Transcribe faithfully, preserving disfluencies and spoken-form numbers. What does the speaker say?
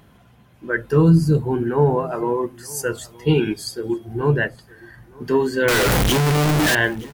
But those who know about such things would know that those are evening and